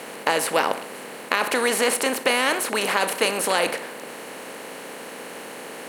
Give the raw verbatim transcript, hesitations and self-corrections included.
as well. After resistance bands, we have things like